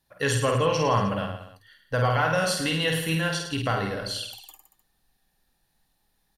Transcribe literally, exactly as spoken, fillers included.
És verdós o ambre, de vegades línies fines i pàl·lides.